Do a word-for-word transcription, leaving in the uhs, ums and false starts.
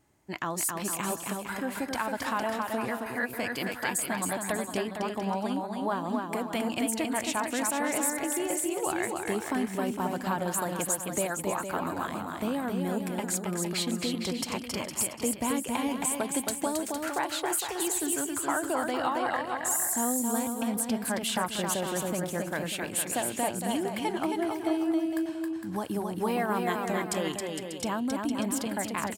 else pick out the perfect avocado for your perfect impress them on the third date guacamole? Well, good thing Instacart shoppers are as picky as you are. They find ripe avocados like it's their guac on the line. They are milk expiration date detectives. They bag eggs like the twelve precious pieces of cargo they are. So let Instacart shoppers overthink your groceries so that you can overthink what you'll wear on that third date. Download the Instacart app